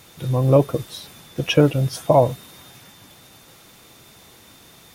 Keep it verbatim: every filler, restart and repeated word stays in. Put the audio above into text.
And among locals, the children's fall.